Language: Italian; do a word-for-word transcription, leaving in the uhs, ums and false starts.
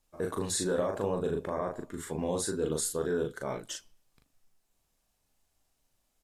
è considerata una delle parate più famose della storia del calcio.